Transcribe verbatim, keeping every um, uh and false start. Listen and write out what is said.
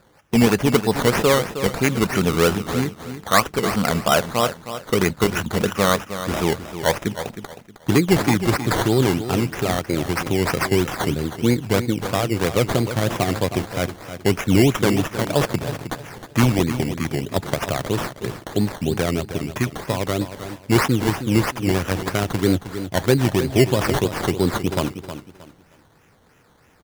emeritierte Professor der Cambridge University, brachte es in einem Beitrag für den britischen Telegraph so auf den Punkt. Gelingt es, die Diskussionen, Anklagen historischer Schuld zu lenken, werden Fragen der Wirksamkeit, Verantwortlichkeit und Notwendigkeit ausgeblendet. Diejenigen, die den Opferstatus um moderner Politik fordern, müssen sich nicht mehr rechtfertigen, auch wenn sie den Hochwasserschutz zugunsten von